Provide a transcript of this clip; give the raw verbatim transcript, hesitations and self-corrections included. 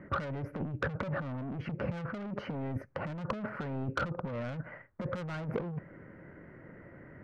produce that you cook at home, you should carefully choose chemical-free cookware that provides a